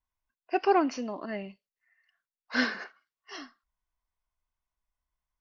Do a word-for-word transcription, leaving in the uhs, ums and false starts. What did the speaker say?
페퍼론치노, 네.